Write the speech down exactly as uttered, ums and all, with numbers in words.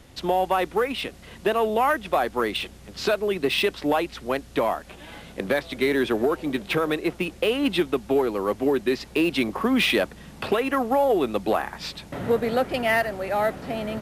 Small vibration, then a large vibration, and suddenly the ship's lights went dark. Investigators are working to determine if the age of the boiler aboard this aging cruise ship played a role in the blast. We'll be looking at, and we are obtaining